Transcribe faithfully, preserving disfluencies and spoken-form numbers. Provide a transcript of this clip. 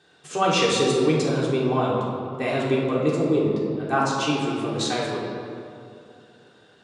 Freundship says the winter has been mild. There has been but little wind, and that's chiefly from the southward.